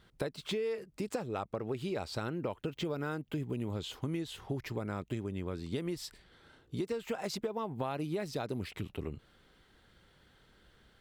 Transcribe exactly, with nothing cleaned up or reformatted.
تَتہِ چھِ تیٖژاہ لاپروٲہی آسان ڈاکٹر چھِ وَنان تُہۍ ؤنِو حظ ہُمِس ہُہ چھُ وَنان تُہۍ ؤنِو حظ ییٚمِس ییٚتہِ حظ چھُ اَسہِ پیٚوان واریاہ زیادٕ مُشکِل تُلُن